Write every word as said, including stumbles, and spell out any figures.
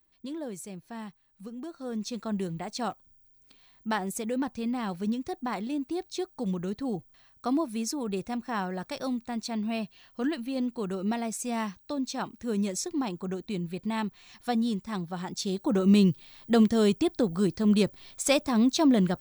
những lời gièm pha, vững bước hơn trên con đường đã chọn. Bạn sẽ đối mặt thế nào với những thất bại liên tiếp trước cùng một đối thủ? Có một ví dụ để tham khảo là cách ông Tan Chang Hoe, huấn luyện viên của đội Malaysia, tôn trọng, thừa nhận sức mạnh của đội tuyển Việt Nam và nhìn thẳng vào hạn chế của đội mình, đồng thời tiếp tục gửi thông điệp sẽ thắng trong lần gặp